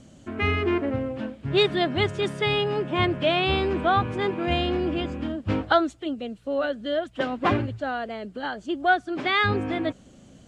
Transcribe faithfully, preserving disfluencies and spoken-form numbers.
He's a risky sing, can gain folks and bring his good. I'm speaking for the strong, from guitar and blouse. He was some downs in the